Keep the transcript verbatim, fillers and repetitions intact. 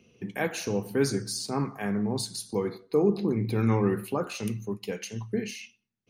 In actual physics, some animals exploit total internal reflection for catching fish.